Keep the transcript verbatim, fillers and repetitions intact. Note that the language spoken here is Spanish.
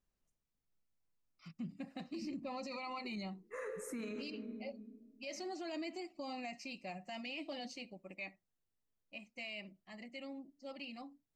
Como si fuéramos niños. Y, Sí. eh, y eso no solamente es con las chicas, también es con los chicos, porque este, Andrés tiene un sobrino